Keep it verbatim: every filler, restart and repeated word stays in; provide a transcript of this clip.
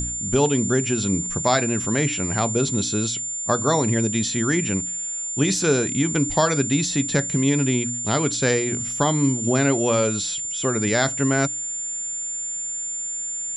building bridges and providing information on how businesses are growing here in the D C region. Lisa, you've been part of the D C tech community, I would say, from when it was sort of the aftermath.